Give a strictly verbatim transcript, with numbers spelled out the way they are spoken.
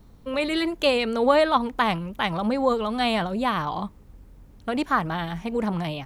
ไม่ได้เล่นเกมนะเว้ยลองแต่งแต่งแล้วไม่เวิร์กแล้วไงอ่ะแล้วหย่าเหรอแล้วที่ผ่านมาให้กูทำไงอ่ะ